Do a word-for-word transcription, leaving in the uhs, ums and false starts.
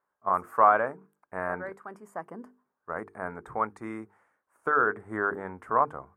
on Friday. And February twenty-second. Right, and the twenty-third here in Toronto.